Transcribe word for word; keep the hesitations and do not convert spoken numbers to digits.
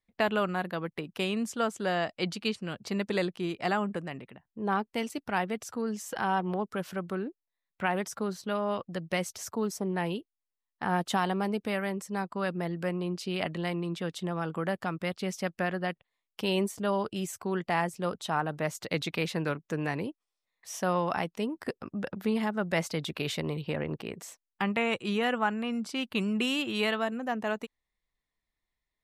సెక్టార్‌లో ఉన్నారు కాబట్టి కెయిన్స్‌లో అసలు ఎడ్యుకేషన్ చిన్న పిల్లలకి ఎలా ఉంటుందండి ఇక్కడ? నాకు తెలిసి private schools are more preferable. Private స్కూల్స్‌లో ద బెస్ట్ స్కూల్స్ ఉన్నాయి. ఆహ్, చాలామంది పేరెంట్స్ నాకు మెల్బర్న్ నుంచి, అడలైడ్ నుంచి వచ్చిన వాళ్ళు కూడా కంపేర్ చేసి చెప్పారు దట్ కేన్స్‌లో ఈ స్కూల్ టాజ్‌లో చాలా బెస్ట్ ఎడ్యుకేషన్ దొరుకుతుందని. So I think we have a best education in here in Cannes. అంటే ఇయర్ వన్ నుంచి కిండీ, ఇయర్ వన్ దాని తర్వాత